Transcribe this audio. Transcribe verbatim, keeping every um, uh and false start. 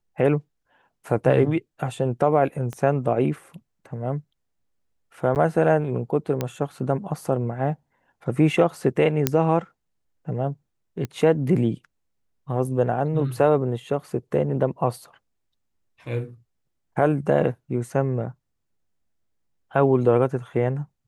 حلو. فتقريبا مم. عشان طبع الإنسان ضعيف. تمام. فمثلا من كتر ما الشخص ده مأثر معاه، ففي شخص تاني ظهر. تمام. اتشد ليه غصب عنه مم. بسبب ان الشخص التاني ده مأثر. حلو. هل ده يسمى أول درجات الخيانة؟